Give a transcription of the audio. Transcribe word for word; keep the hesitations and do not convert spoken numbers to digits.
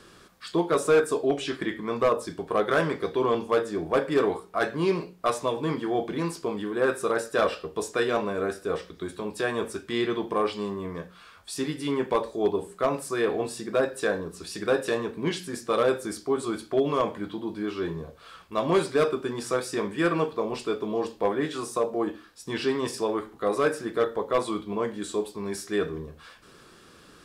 Что касается общих рекомендаций по программе, которую он вводил. Во-первых, одним основным его принципом является растяжка, постоянная растяжка. То есть он тянется перед упражнениями, в середине подходов, в конце он всегда тянется, всегда тянет мышцы и старается использовать полную амплитуду движения. На мой взгляд, это не совсем верно, потому что это может повлечь за собой снижение силовых показателей, как показывают многие собственные исследования.